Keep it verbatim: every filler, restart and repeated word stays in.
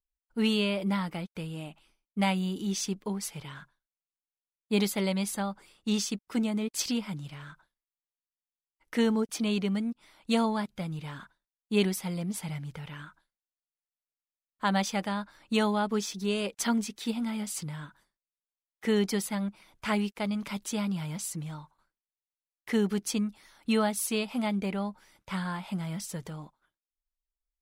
위에 나아갈 때에 나이 이십오 세라. 예루살렘에서 이십구 년을 치리하니라. 그 모친의 이름은 여호와따니라. 예루살렘 사람이더라. 아마샤가 여호와 보시기에 정직히 행하였으나 그 조상 다윗과는 같지 아니하였으며 그 부친 요아스의 행한 대로 다 행하였어도